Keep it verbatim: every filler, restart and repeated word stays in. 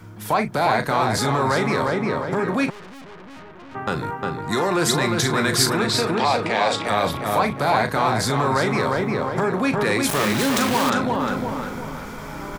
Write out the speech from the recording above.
Fight Back, Fight back on Zoomer Radio. Radio. Heard week. You're listening, You're listening to an exclusive to podcast, podcast of Fight Back, Fight back on Zoomer Radio. Radio. Heard weekdays from noon to one.